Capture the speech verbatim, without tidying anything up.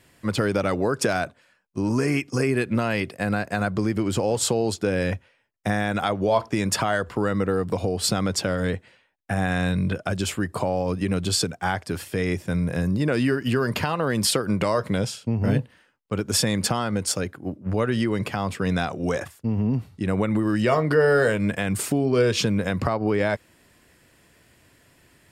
cemetery that I worked at late, late at night. And I, and I believe it was All Souls Day. And I walked the entire perimeter of the whole cemetery. And I just recalled, you know, just an act of faith. And, and you know, you're, you're encountering certain darkness, mm-hmm. right? But at the same time, it's like, what are you encountering that with? Mm-hmm. You know, when we were younger and, and foolish and, and probably act